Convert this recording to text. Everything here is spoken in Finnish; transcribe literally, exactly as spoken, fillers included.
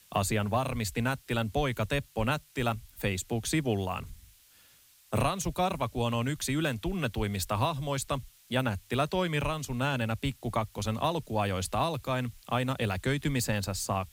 Asian varmisti Nättilän poika Teppo Nättilä Facebook-sivullaan. Ransu Karvakuono on yksi Ylen tunnetuimmista hahmoista, ja Nättilä toimi Ransun äänenä Pikkukakkosen alkuajoista alkaen aina eläköitymiseensä saakka.